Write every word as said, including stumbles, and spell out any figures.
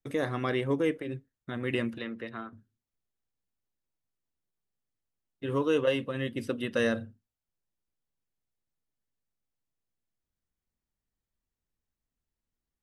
तो क्या हमारी हो गई फिर? हाँ, मीडियम फ्लेम पे, हाँ। फिर हो गई भाई पनीर की सब्जी तैयार।